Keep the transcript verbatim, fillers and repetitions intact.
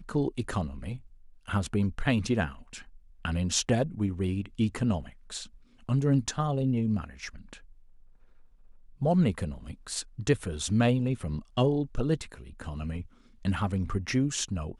political economy has been painted out, and instead we read economics under entirely new management. Modern economics differs mainly from old political economy in having produced no